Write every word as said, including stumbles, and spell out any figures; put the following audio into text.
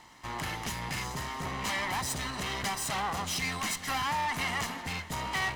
Where I stood, I saw she was crying, and